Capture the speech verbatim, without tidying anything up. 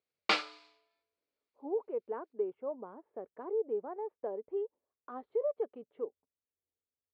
હું કેટલાક દેશોમાં સરકારી દેવાના સ્તરથી આશ્ચર્યચકિત છું.